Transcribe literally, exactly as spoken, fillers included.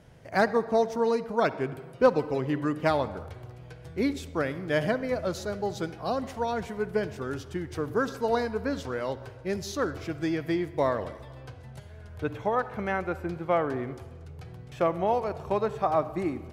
Agriculturally corrected biblical Hebrew calendar. Each spring, Nehemiah assembles an entourage of adventurers to traverse the land of Israel in search of the Aviv barley. The Torah commands us in Devarim, Shamor et Chodesh HaAviv,